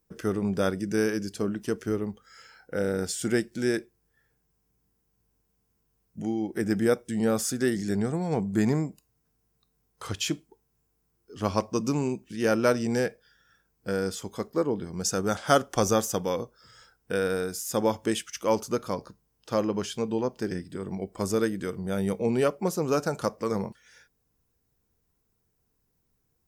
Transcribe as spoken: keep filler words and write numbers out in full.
yapıyorum, dergide editörlük yapıyorum. Ee, sürekli bu edebiyat dünyasıyla ilgileniyorum ama benim kaçıp rahatladığım yerler yine e, sokaklar oluyor. Mesela ben her pazar sabahı e, sabah beş buçuk altıda kalkıp tarla başına Dolapdere'ye gidiyorum. O pazara gidiyorum. Yani onu yapmasam zaten katlanamam.